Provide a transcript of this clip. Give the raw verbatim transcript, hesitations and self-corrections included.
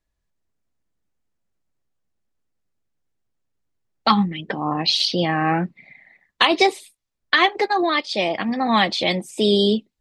Oh my gosh, yeah. I just I'm gonna watch it. I'm gonna watch it and see.